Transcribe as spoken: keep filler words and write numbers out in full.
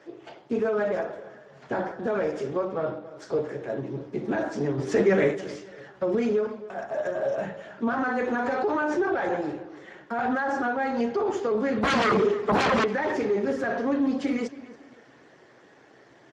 И говорят, так, давайте, вот вам сколько там минут, пятнадцать минут, собирайтесь. Вы ее... Мама говорит, на каком основании? А на основании том, что вы были предатели, вы сотрудничали с